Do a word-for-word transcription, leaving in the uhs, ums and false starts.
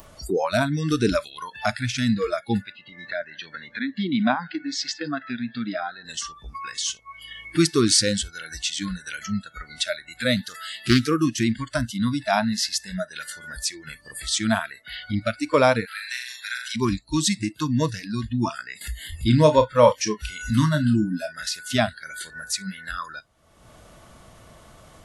Scuola al mondo del lavoro, accrescendo la competitività dei giovani trentini, ma anche del sistema territoriale nel suo complesso. Questo è il senso della decisione della Giunta Provinciale di Trento, che introduce importanti novità nel sistema della formazione professionale, in particolare il cosiddetto modello duale. Il nuovo approccio, che non annulla ma si affianca alla formazione in aula